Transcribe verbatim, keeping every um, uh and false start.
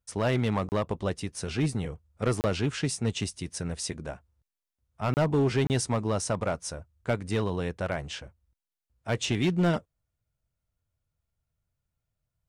Слайми могла поплатиться жизнью, разложившись на частицы навсегда. Она бы уже не смогла собраться, как делала это раньше. Очевидно,